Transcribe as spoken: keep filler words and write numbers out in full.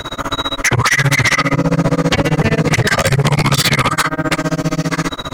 Çok şükür.